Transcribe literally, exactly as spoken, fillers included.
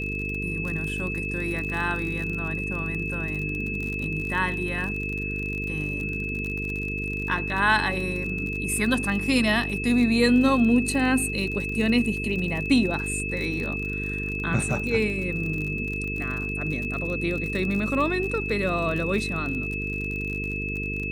Eh, bueno, yo que estoy acá viviendo en este momento en, en Italia, eh, acá, eh, y siendo extranjera, estoy viviendo muchas eh, cuestiones discriminativas, te digo. Así que, nada, también, tampoco te digo que estoy en mi mejor momento, pero lo voy llevando.